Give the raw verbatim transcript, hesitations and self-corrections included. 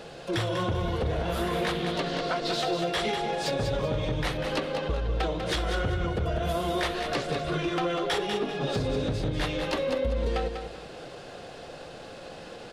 I just wanna get to know you, but don't turn around, 'cause that pretty round thing was good to me.